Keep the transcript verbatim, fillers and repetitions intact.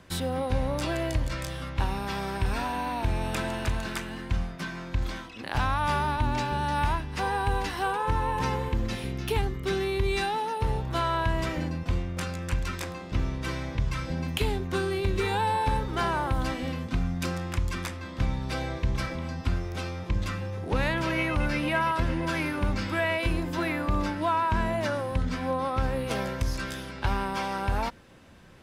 Show it. I, and I, I can't believe you're mine. Can't believe you're mine. When we were young, we were brave, we were wild warriors. I